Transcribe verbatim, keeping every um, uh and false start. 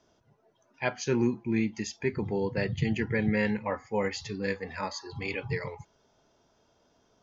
Absolutely despicable that gingerbread men are forced to live in houses made of their own food.